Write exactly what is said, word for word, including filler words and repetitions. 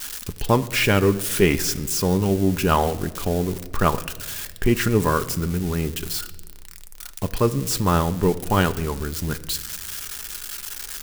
The plump-shadowed face and sullen oval jowl recalled a prelate, patron of arts in the Middle Ages. A pleasant smile broke quietly over his lips.